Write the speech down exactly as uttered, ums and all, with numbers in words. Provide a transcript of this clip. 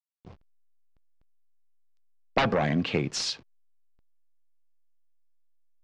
by Brian Cates.